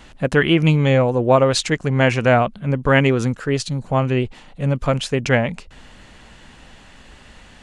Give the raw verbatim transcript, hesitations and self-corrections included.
At their evening meal, the water was strictly measured out, and the brandy was increased in quantity in the punch they drank.